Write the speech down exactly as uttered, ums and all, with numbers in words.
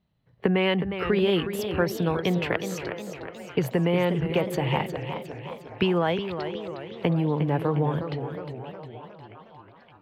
The man who creates personal interest is the man who gets ahead. Be liked, and you will never want.